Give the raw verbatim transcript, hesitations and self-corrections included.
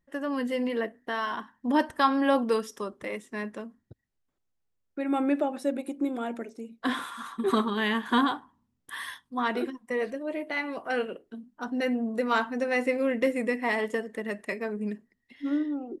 तो, तो मुझे नहीं लगता। बहुत कम लोग दोस्त होते हैं इसमें तो। फिर मम्मी पापा से भी कितनी मार पड़ती। हाँ यहाँ मारी खाते रहते पूरे टाइम, और अपने दिमाग में तो वैसे भी उल्टे सीधे ख्याल चलते रहते हैं कभी ना। हम्म।